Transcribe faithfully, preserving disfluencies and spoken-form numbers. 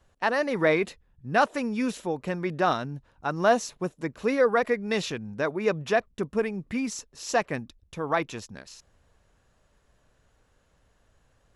At any rate, nothing useful can be done unless with the clear recognition that we object to putting peace second to righteousness.